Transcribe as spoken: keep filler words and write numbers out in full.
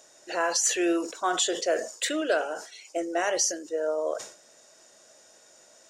passed through Ponchatoula in Madisonville.